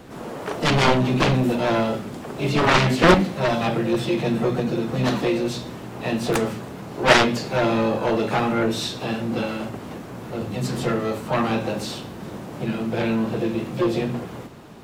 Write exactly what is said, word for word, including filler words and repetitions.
And then you can, uh, if you want to insert uh, MapReduce, you can hook into the cleanup phases and sort of write uh, all the counters and uh, in some sort of a format that's, you know, better than what it gives you.